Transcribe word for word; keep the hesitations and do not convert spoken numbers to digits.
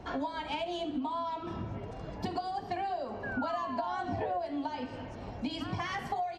want any mom to go through what I've gone through in life. These past four